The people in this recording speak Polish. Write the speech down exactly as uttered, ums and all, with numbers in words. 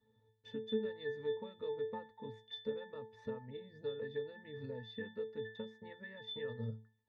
Przyczynę niezwykłego wypadku z czterema psami znalezionymi w lesie dotychczas nie wyjaśniono.